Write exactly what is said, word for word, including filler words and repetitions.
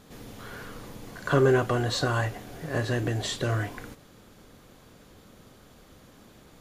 coming up on the side as I've been stirring.